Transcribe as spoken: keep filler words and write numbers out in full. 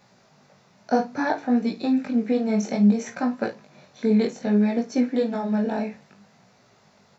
Apart from the inconvenience and discomfort he leads A relatively normal life